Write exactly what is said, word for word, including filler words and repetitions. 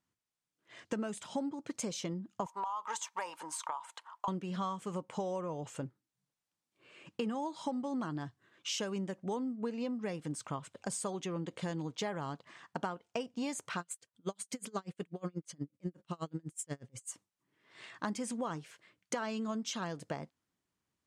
The most humble petition of Margaret Ravenscroft on behalf of a poor orphan. In all humble manner, showing that one William Ravenscroft, a soldier under Colonel Gerard, about eight years past lost his life at Warrington in the Parliament service, and his wife dying on childbed,